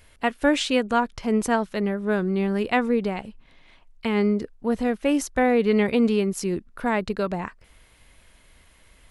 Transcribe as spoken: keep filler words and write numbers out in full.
At first she had locked herself in her room nearly every day, and, with her face buried in her Indian suit, cried to go back.